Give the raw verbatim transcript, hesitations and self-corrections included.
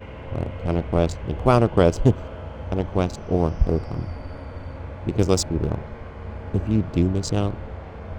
Uh, Counter Quest, Encounter Quest, Counter Quest, or Huracan. Because let's be real, if you do miss out,